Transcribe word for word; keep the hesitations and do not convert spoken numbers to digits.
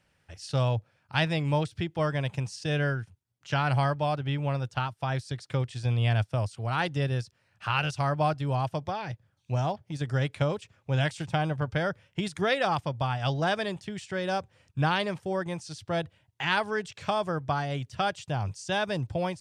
So I think most people are going to consider John Harbaugh to be one of the top five, six coaches in the N F L. So what I did is, how does Harbaugh do off a bye? Well, he's a great coach with extra time to prepare. He's great off a bye. eleven and two straight up, nine and four against the spread. Average cover by a touchdown, seven points.